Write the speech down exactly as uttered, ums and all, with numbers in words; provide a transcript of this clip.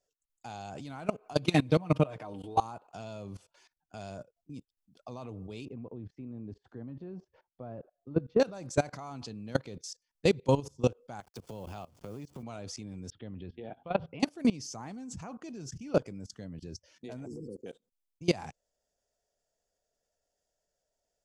uh, you know, I don't, again, don't want to put like a lot of, uh, a lot of weight in what we've seen in the scrimmages, but legit, like Zach Collins and Nurkic, they both look back to full health, at least from what I've seen in the scrimmages. Yeah. But Anthony Simons, how good does he look in the scrimmages? Yeah, and he looks good. Yeah.